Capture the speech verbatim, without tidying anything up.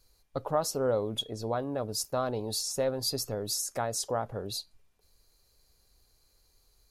Across the road is one of the stunning Seven Sisters skyscrapers.